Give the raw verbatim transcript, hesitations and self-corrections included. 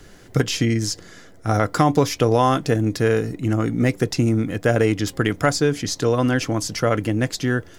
but she's uh, accomplished a lot, and to you know make the team at that age is pretty impressive. She's still on there. She wants to try out again next year.